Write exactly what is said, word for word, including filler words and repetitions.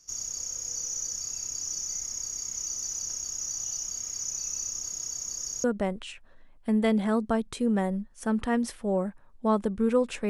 A bench, and then held by two men, sometimes four, while the brutal trade